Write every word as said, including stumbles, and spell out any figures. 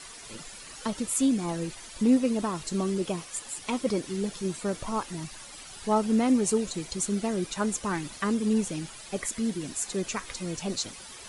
I could see Mary moving about among the guests, evidently looking for a partner, while the men resorted to some very transparent and amusing expedients to attract her attention.